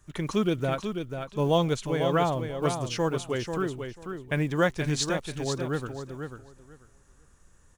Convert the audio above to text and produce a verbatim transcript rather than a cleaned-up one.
concluded that, concluded that the longest the way longest around, way around was the shortest, was the way, shortest through, way through, and he directed and his, he directed steps his toward, steps the toward the river.